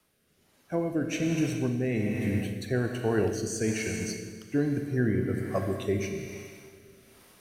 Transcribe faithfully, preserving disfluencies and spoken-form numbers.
However, changes were made due to territorial cessations during the period of publication.